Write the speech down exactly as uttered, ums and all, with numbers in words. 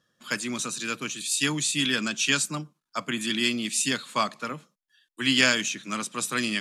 Необходимо сосредоточить все усилия на честном определении всех факторов, влияющих на распространение